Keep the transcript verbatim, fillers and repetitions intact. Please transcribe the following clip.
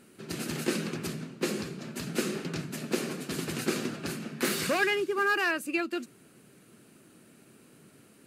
Bona nit i bona hora, sigueu tots